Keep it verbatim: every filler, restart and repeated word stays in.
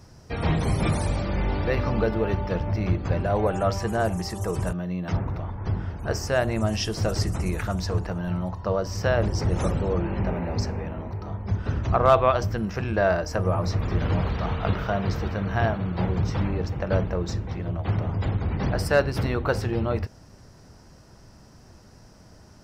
إليكم جدول الترتيب. الأول الأرسنال ب ستة وثمانين نقطة، الثاني مانشستر سيتي خمسة وثمانين نقطة، والثالث ليفربول ثمانية وسبعين نقطة، الرابع أستون فيلا سبعة وستين نقطة، الخامس توتنهام هوتسبير ثلاثة وستين نقطة، السادس نيوكاسل يونايتد